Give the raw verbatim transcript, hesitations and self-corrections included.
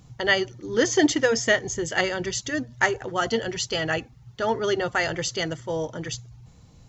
and I listened to those sentences, I understood, I well, I didn't understand. I don't really know if I understand the full under,